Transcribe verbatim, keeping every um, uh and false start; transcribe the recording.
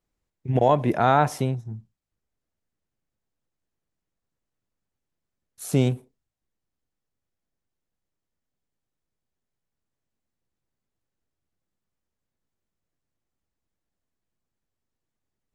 Mob, ah, sim. Sim.